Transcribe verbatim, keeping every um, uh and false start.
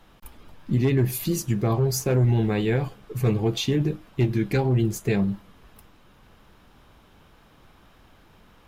Il est le fils du baron Salomon Mayer von Rothschild et de Caroline Stern.